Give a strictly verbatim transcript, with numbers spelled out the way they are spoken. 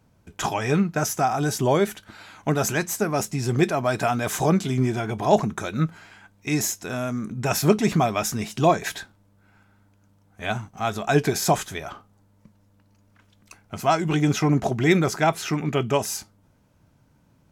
betreuen, dass da alles läuft. Und das Letzte, was diese Mitarbeiter an der Frontlinie da gebrauchen können, ist, ähm, dass wirklich mal was nicht läuft. Ja, also alte Software. Das war übrigens schon ein Problem, das gab es schon unter DOS.